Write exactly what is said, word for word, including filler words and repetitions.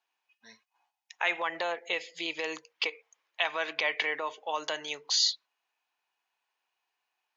I wonder if we will get, ever get rid of all the nukes.